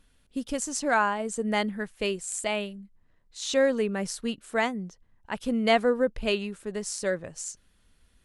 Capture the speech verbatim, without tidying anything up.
He kisses her eyes and then her face, saying, "Surely, my sweet friend, I can never repay you for this service."